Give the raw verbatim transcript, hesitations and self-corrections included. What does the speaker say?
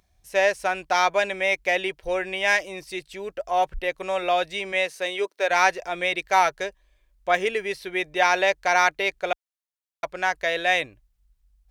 सए सन्ताबनमे California institute of टेक्नोलॉजीमे संयुक्त राज्य अमेरिकाक पहिल विश्वविद्यालय कराटे क्लबक स्थापना कयलनि।